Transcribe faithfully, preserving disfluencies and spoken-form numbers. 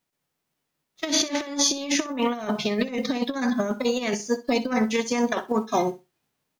这些分析说明了频率推断和贝叶斯推断之间的不同。